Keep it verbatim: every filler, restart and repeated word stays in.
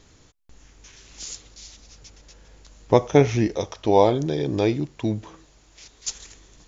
покажи актуальное на ютуб